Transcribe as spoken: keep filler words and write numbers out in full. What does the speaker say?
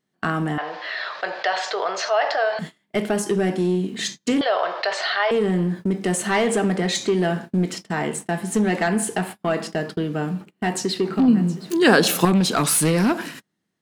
Amen. Und dass du uns heute etwas über die Stille und das Heilen, mit das Heilsame der Stille mitteilst. Dafür sind wir ganz erfreut darüber. Herzlich willkommen. Ja, ich freue mich auch sehr.